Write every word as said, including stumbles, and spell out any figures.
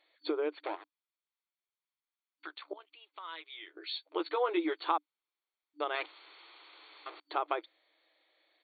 So that's fine. For twenty-five years. Let's go into your top on top five.